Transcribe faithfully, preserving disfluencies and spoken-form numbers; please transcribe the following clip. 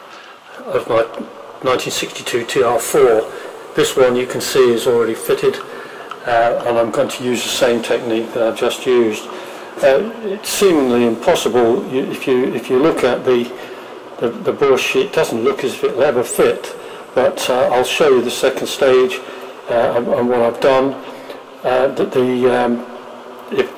of my nineteen sixty-two T R four. This one you can see is already fitted, uh, and I'm going to use the same technique that I've just used. Uh, it's seemingly impossible. You, if you if you look at the, the the bush, it doesn't look as if it'll ever fit. But uh, I'll show you the second stage uh, and, and what I've done. Uh, that the um, if